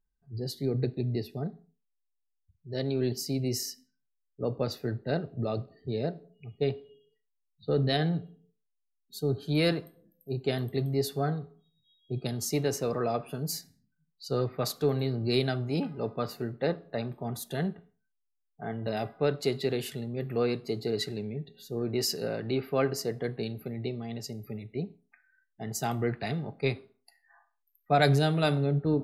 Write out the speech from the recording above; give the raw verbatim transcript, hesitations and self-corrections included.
Just you have to click this one, then you will see this low pass filter block here. Okay, so then so here you can click this one, you can see the several options. So first one is gain of the low pass filter, time constant, and upper saturation limit, lower saturation limit. So it is uh, default set to infinity minus infinity, and sample time. Okay, for example, I am going to